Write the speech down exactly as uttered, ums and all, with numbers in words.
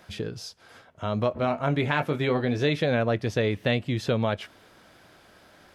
Um, but, but on behalf of the organization, I'd like to say thank you so much.